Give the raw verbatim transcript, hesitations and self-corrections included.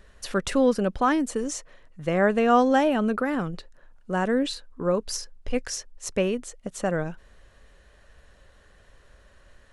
As for tools and appliances, there they all lay on the ground: ladders, ropes, picks, spades, et cetera.